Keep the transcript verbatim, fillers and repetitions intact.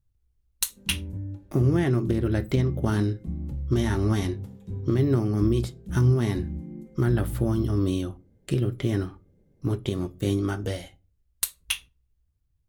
Ongwen obedo latin kwan me angwen me nongo mich angwen ma lapwony omiyo ki lutino mutimo penj maber.